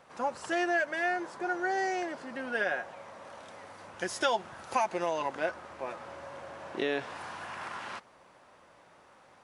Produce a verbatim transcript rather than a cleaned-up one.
Don't say that, man. It's gonna rain if you do that. It's still popping a little bit, but... Yeah.